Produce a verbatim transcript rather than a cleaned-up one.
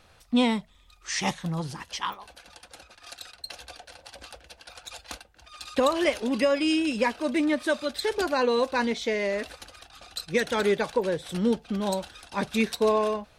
špatně všechno začalo. Tohle údolí jako by něco potřebovalo, pane šéf. Je tady takové smutno a ticho.